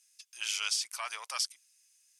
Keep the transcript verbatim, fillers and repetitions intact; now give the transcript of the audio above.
že si kladie otázky.